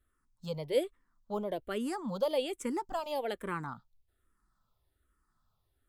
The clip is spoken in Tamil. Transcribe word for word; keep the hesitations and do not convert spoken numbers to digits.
“என்னது, உன்னோட பையன் முதலைய செல்லப்பிராணியா வளர்க்கறானா?